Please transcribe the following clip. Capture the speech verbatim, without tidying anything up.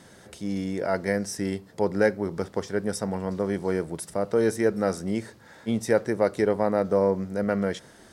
agencji podległych bezpośrednio samorządowi województwa. To jest jedna z nich. Inicjatywa kierowana do M M S